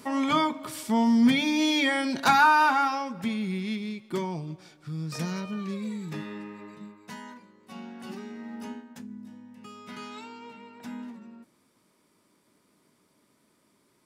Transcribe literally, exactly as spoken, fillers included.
Look for me and I'll be gone, 'cause I believe